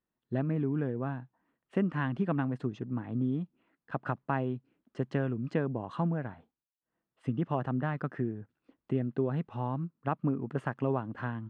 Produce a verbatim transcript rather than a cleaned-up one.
และไม่รู้เลยว่าเส้นทางที่กำลังไปสู่จุดหมายนี้ขับขับไปจะเจอหลุมเจอบ่อเข้าเมื่อไหร่สิ่งที่พอทำได้ก็คือเตรียมตัวให้พร้อมรับมืออุปสรรคระหว่างทาง